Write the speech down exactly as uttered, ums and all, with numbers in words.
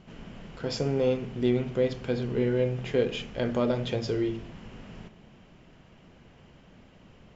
Crescent Lane Living Praise Presbyterian Church and Padang Chancery